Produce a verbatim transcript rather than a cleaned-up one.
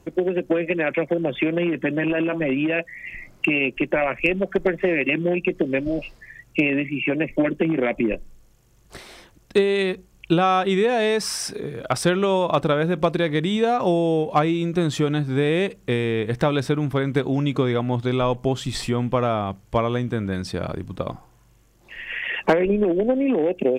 yo creo que se pueden generar transformaciones y depende de la, la medida que, que trabajemos, que perseveremos y que tomemos eh, decisiones fuertes y rápidas. Eh, ¿La idea es eh, hacerlo a través de Patria Querida o hay intenciones de eh, establecer un frente único, digamos, de la oposición para, para la intendencia, diputado? A ver, ni lo uno ni lo otro.